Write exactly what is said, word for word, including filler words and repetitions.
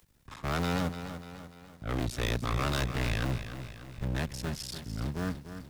Mahana, how do you say it? Mahana Dan connects us, remember?